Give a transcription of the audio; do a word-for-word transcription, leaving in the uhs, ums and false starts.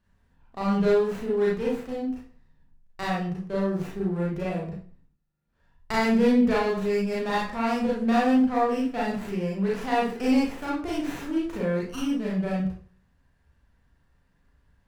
on those who were distant and those who were dead, and indulging in that kind of melancholy fancying which has in it something sweeter even than